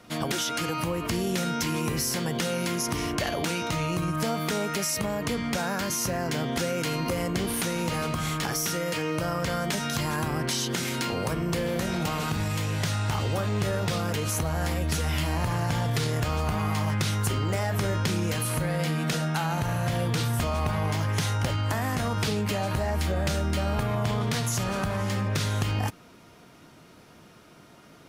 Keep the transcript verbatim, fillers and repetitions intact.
I wish I could avoid the empty summer days that await me. The fake smug goodbye, celebrating their new freedom. I sit alone on the couch, wondering why. I wonder what it's like to have it all, to never be afraid that I would fall. But I don't think I've ever known the time